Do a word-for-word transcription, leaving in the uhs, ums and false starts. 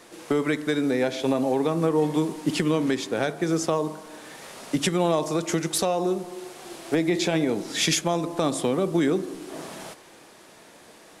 böbreklerinde yaşlanan organlar oldu. iki bin on beşte herkese sağlık. iki bin on altıda çocuk sağlığı ve geçen yıl şişmanlıktan sonra bu yıl